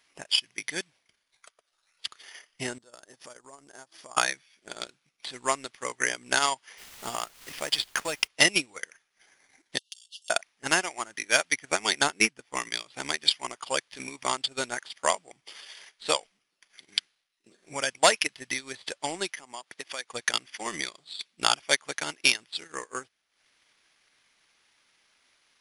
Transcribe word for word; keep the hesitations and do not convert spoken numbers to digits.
That should be good. And uh, if I run F five uh, to run the program now, uh, if I just click anywhere, and I don't want to do that because I might not need the formulas. I might just want to click to move on to the next problem. So what I'd like it to do is to only come up if I click on formulas, not if I click on answer or